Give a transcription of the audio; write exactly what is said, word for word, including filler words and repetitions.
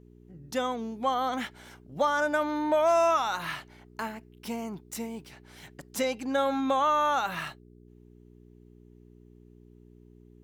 Don't want, wanna no more. I can't take, take no more.